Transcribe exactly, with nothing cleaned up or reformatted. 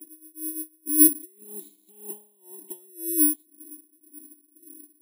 اهدنا الصراط